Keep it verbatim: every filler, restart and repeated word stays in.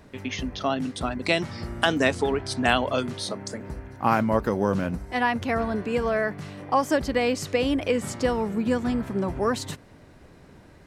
time and time again, and therefore it's now owed something. I'm Marco Werman. And I'm Carolyn Beeler. Also today, Spain is still reeling from the worst